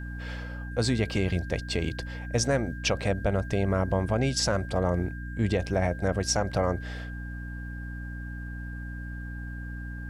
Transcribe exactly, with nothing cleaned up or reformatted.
Az ügyek érintettjeit. Ez nem csak ebben a témában van, így számtalan ügyet lehetne, vagy számtalan